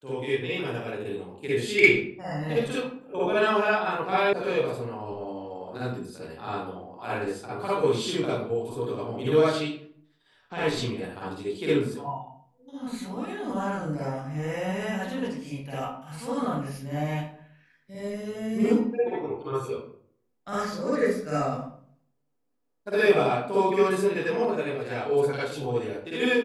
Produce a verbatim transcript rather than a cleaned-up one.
東京で今流れてるのも聞けるし、えー、ちょっとお金を払あの例えばそのなんていうんですかね、あのあれです、あの過去いっしゅうかんの放送とかも見逃し配信みたいな感じで聞けるんですよ。あ、そういうのがあるんだ。へえ、初めて聞いた。あ、そうなんですね。へえ。日本全国も来ますよ。あ、そうですか。例えば東京に住んでても、例えばじゃあ大阪地方でやってる